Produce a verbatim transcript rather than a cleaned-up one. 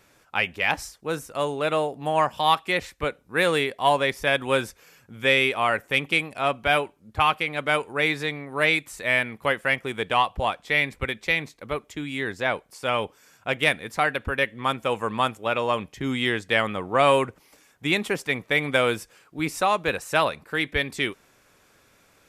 I guess, was a little more hawkish, but really all they said was they are thinking about talking about raising rates, and quite frankly, the dot plot changed, but it changed about two years out. So again, it's hard to predict month over month, let alone two years down the road. The interesting thing, though, is we saw a bit of selling creep into